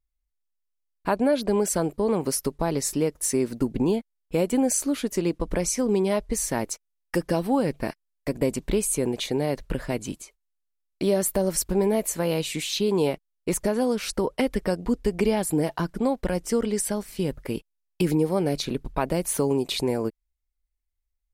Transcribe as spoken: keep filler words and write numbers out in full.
Однажды мы с Антоном выступали с лекцией в Дубне, и один из слушателей попросил меня описать, каково это, когда депрессия начинает проходить. Я стала вспоминать свои ощущения и сказала, что это как будто грязное окно протерли салфеткой, и в него начали попадать солнечные лучи.